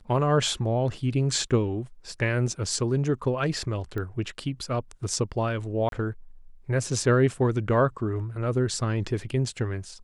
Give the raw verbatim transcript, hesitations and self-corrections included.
On our small heating stove stands a cylindrical ice melter which keeps up the supply of water necessary for the darkroom and other scientific instruments.